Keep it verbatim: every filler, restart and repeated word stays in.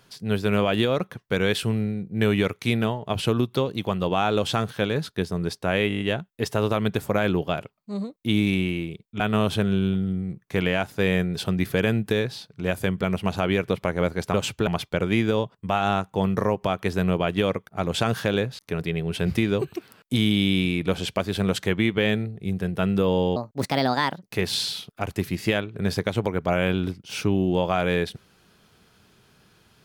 no es de Nueva York, pero es un neoyorquino absoluto y cuando va a Los Ángeles, que es donde está ella, está totalmente fuera de lugar. Uh-huh. Y planos en que le hacen son diferentes, le hacen planos más abiertos para que veas que está los planos más perdido, va con ropa que es de Nueva York a Los Ángeles, que no tiene ningún sentido. Y los espacios en los que viven, intentando buscar el hogar, que es artificial en este caso, porque para él su hogar es